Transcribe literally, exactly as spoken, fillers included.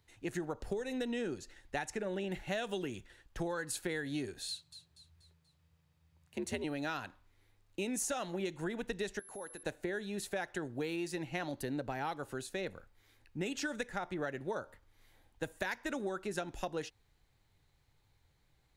If you're reporting the news, that's going to lean heavily towards fair use. Continuing on. In sum, we agree with the district court that the fair use factor weighs in Hamilton, the biographer's favor. Nature of the copyrighted work. The fact that a work is unpublished